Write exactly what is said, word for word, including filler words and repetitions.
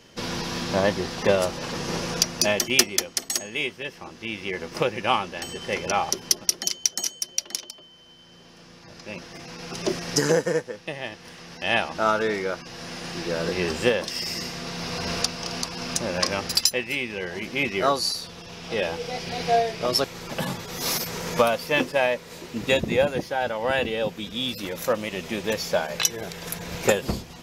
I just, uh, that's easy to, at least this one's easier to put it on than to take it off. I think. Now. Oh, there you go. You got it. Use this. There you go. It's easier, easier. That was, yeah. That was like. But since I did the other side already, it'll be easier for me to do this side. Yeah. Because